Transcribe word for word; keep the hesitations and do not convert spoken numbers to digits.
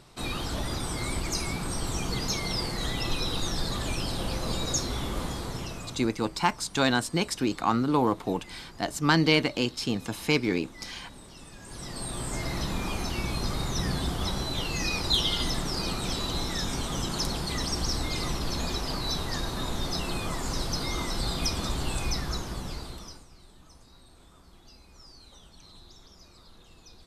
With your tax, join us next week on the Law Report. That's Monday the eighteenth of February.